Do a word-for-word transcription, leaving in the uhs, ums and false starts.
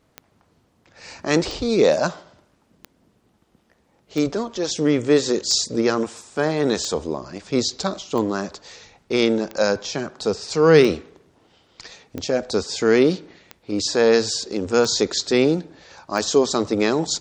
And here, he not just revisits the unfairness of life, he's touched on that in uh, chapter three. In chapter three, he says in verse sixteen, I saw something else.